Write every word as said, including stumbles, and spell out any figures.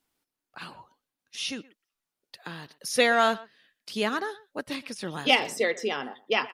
oh, shoot. Uh, Sarah Tiana? What the heck is her last yeah, name? Yeah, Sarah Tiana. Yeah.